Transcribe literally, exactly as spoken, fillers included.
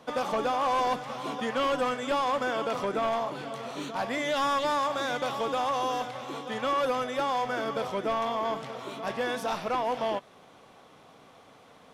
به خدا، دین و دنیامه به خدا، علی آقامه به خدا، دین و دنیامه به خدا. اگه زهرا ما